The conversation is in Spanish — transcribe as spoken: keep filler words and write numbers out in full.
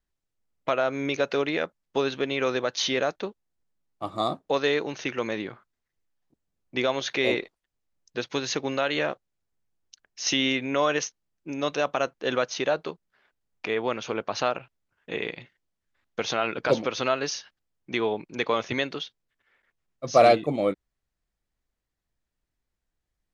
Para mi categoría puedes venir o de bachillerato Ajá. o de un ciclo medio. Digamos O- que después de secundaria, si no eres, no te da para el bachillerato, que bueno, suele pasar, eh, personal, casos como, personales, digo, de conocimientos, para si como